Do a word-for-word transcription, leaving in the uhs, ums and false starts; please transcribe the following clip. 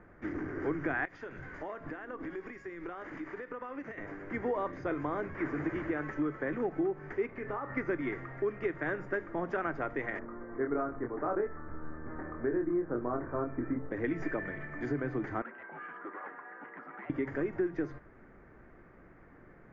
उनका एक्शन और dialogue delivery से इमरान इतने प्रभावित हैं कि वो अब सलमान की जिंदगी के अनछुए पहलुओं को एक किताब के जरिए उनके फैंस तक पहुंचाना चाहते हैं। इमरान के मुताबिक मेरे लिए सलमान खान किसी पहेली से कम नहीं जिसे मैं सुलझाने की कोशिश कर रहा हूं। के कई दिलचस्प